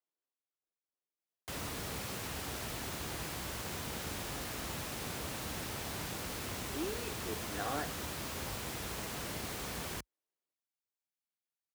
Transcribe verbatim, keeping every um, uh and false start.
He did not